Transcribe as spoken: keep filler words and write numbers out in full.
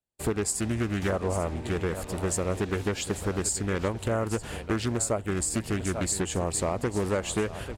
فلسطینی دیگر رو هم گرفت. وزارت بهداشت فلسطین اعلام کرد رژیم صهیونیستی طی بیست و چهار ساعت گذشته